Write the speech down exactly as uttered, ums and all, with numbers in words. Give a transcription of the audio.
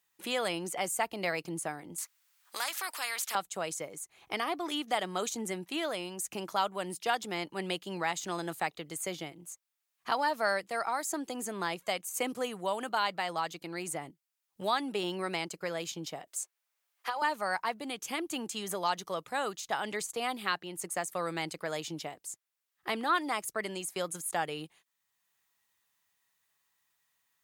feelings as secondary concerns. Life requires tough choices, and I believe that emotions and feelings can cloud one's judgment when making rational and effective decisions. However, there are some things in life that simply won't abide by logic and reason, one being romantic relationships. However, I've been attempting to use a logical approach to understand happy and successful romantic relationships. I'm not an expert in these fields of study,